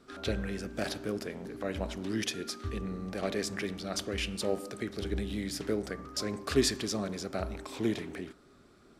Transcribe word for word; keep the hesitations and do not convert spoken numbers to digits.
Generally is a better building, very much rooted in the ideas and dreams and aspirations of the people that are going to use the building. So inclusive design is about including people.